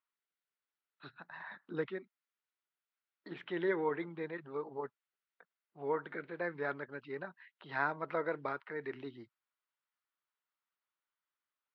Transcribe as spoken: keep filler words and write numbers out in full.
लेकिन इसके लिए वोटिंग देने वो वोट वोट करते टाइम ध्यान रखना चाहिए ना कि हाँ, मतलब अगर बात करें दिल्ली की,